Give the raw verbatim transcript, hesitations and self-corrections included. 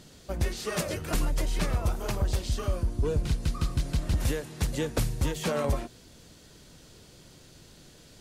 Ouais, yeah, yeah, yeah, Sharawa.